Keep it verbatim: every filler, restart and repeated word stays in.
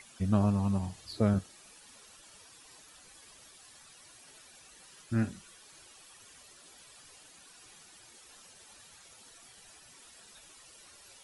No, no, no. Sì. Mm.